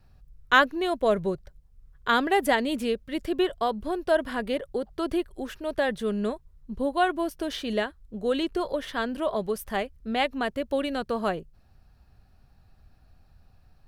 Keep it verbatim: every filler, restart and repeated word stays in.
আগ্নেয় পর্বত, আমরা জানি যে পৃথিবীর অভ্যন্তরভাগের অত্যধিক উষ্ণতার জন্য ভূগর্ভস্থ শিলা গলিত ও সান্দ্র অবস্থায় ম্যাগমাতে পরিণত হয়।